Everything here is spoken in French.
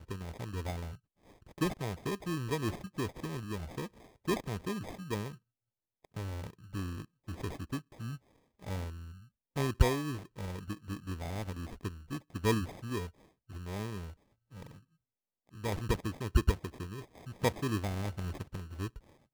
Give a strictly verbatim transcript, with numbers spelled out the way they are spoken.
en train de voir là. Qu'est-ce qu'on fait dans des situations liées à ça? Qu'est-ce qu'on fait ici dans euh, des, des sociétés qui euh, imposent euh, des, des, des valeurs à des citoyennetés, qui veulent aussi, euh, du moins, euh, euh, dans une perspective un peu perfectionniste, qui forcer les valeurs à un certain groupe